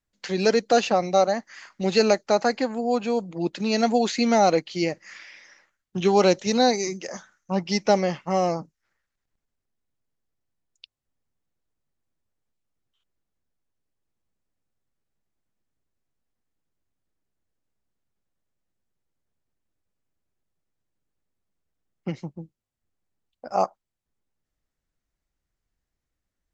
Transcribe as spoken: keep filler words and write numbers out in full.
Thriller इतना शानदार है। मुझे लगता था कि वो जो भूतनी है ना वो उसी में आ रखी है, जो वो रहती है ना। हाँ, गीता में, हाँ। आ,